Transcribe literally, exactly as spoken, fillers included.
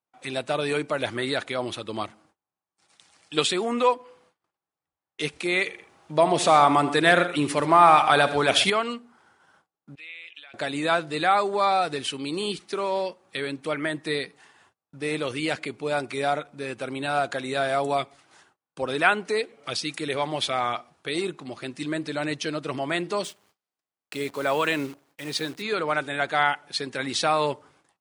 en la tarde de hoy para las medidas que vamos a tomar. Lo segundo es que vamos a mantener informada a la población de la calidad del agua, del suministro, eventualmente de los días que puedan quedar de determinada calidad de agua por delante. Así que les vamos a pedir, como gentilmente lo han hecho en otros momentos, que colaboren en ese sentido. Lo van a tener acá centralizado